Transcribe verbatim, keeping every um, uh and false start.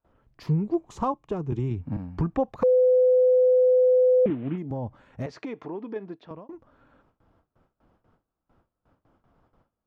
중국 사업자들이 음. 불법 우리 뭐 에스케이 브로드밴드처럼